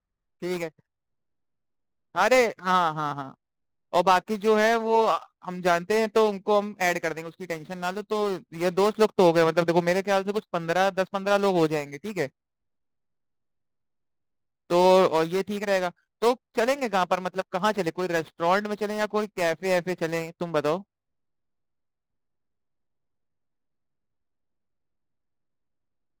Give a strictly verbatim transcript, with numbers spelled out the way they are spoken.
ठीक है। अरे हाँ हाँ हाँ। और बाकी जो है वो हम जानते हैं, तो उनको हम ऐड कर देंगे, उसकी टेंशन ना लो। तो ये दोस्त लोग तो हो गए, मतलब देखो मेरे ख्याल से कुछ पंद्रह दस पंद्रह लोग हो जाएंगे, ठीक है। तो और ये ठीक रहेगा। तो चलेंगे कहाँ पर, मतलब कहाँ चले, कोई रेस्टोरेंट में चले या कोई कैफे वैफे चले, तुम बताओ।